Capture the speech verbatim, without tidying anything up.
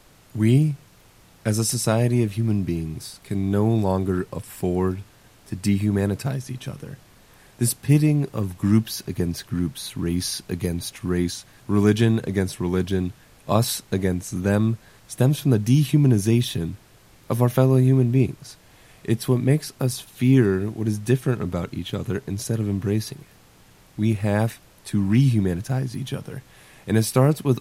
We, as a society of human beings, can no longer afford to dehumanize each other. This pitting of groups against groups, race against race, religion against religion, us against them, stems from the dehumanization of our fellow human beings. It's what makes us fear what is different about each other instead of embracing it. We have to rehumanize each other, and it starts with